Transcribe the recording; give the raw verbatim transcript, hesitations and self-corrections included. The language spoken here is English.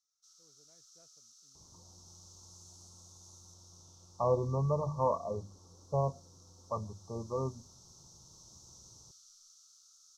There was a nice decim in the I remember how I sat on the table